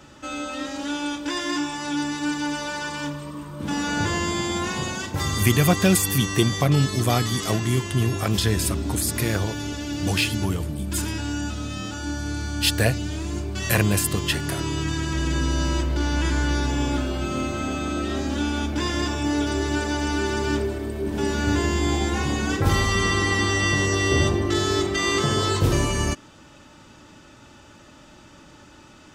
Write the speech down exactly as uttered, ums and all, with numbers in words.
Vydavatelství Tympanum uvádí audioknihu Andřeje Sapkovského Boží bojovníci. Čte Ernesto Čekan.